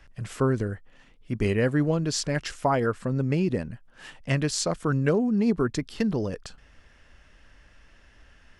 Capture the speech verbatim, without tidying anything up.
And further, he bade every one to snatch fire from the maiden, and to suffer no neighbor to kindle it.